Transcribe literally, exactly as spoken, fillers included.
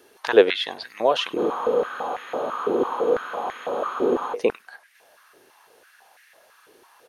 televisions and washing. I think